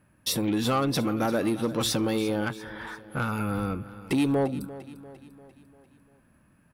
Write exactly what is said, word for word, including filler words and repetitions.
ng Luzon, samantala dito po sa may uh, uh, timog